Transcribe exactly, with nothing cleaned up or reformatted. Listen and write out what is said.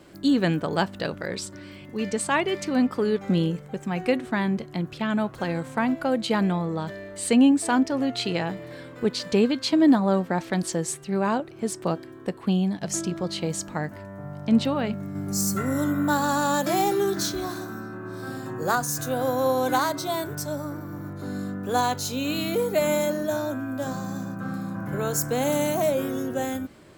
even the leftovers. We decided to include me with my good friend and piano player Franco Gianola singing Santa Lucia, which David Ciminello references throughout his book, The Queen of Steeplechase Park. Enjoy! Sul mare Lucia, l'astro d'argento, placide l'onda, prospe il vento.